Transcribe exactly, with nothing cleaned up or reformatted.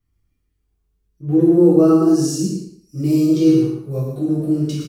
Bbululu obw'amazzi n'enjeru waggulu ku ntikko.